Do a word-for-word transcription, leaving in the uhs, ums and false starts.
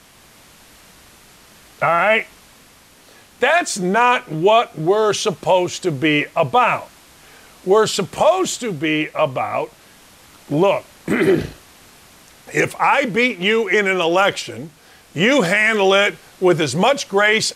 All right? That's not what we're supposed to be about. We're supposed to be about, look, if I beat you in an election, you handle it with as much grace